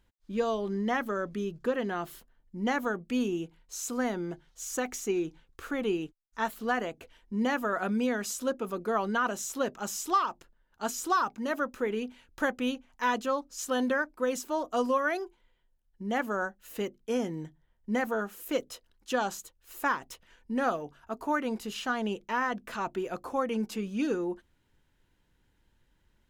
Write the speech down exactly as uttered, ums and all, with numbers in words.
You'll never be good enough, never be slim, sexy, pretty, athletic, never a mere slip of a girl, not a slip, a slop, a slop, never pretty, preppy, agile, slender, graceful, alluring. Never fit in, never fit, just fat. No, according to shiny ad copy, according to you,